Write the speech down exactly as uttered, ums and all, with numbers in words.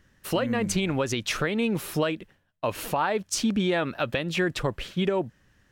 Flight mm. nineteen was a training flight of five T B M Avenger torpedo